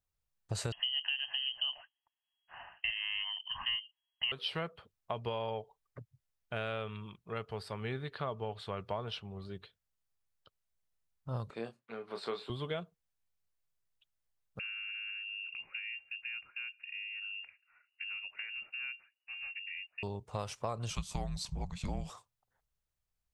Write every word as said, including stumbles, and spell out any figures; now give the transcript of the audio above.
Was hörst Deutschrap, aber auch ähm, Rap aus Amerika, aber auch so albanische Musik. du? Ah, okay. Ja, was hörst du so gern? So ein paar spanische Songs mag ich auch.